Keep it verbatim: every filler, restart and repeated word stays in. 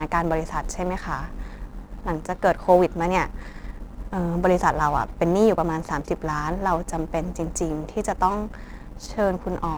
การบริษัทใช่ไหมคะหลังจากเกิดโควิดมาเนี่ยบริษัทเราอ่ะเป็นหนี้อยู่ประมาณสามสิบล้านเราจำเป็นจริงๆที่จะต้องเชิญคุณอ๋อ